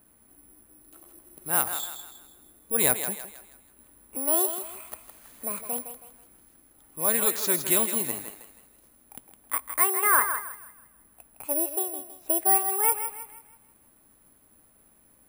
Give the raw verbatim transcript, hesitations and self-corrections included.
Mouse, what are you up to? Me? Nothing. Why do you look so guilty then? I I'm not. Have you seen Zebra anywhere?